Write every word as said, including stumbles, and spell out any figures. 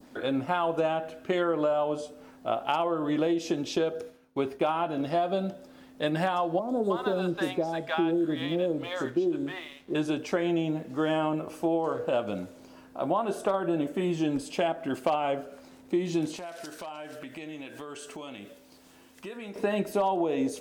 and how that parallels uh, our relationship with God in heaven, and how one of the, one things, of the things that God, that God created, created marriage, marriage to, be, to be is a training ground for heaven. I want to start in Ephesians chapter five. Ephesians chapter five, beginning at verse twenty. Giving thanks always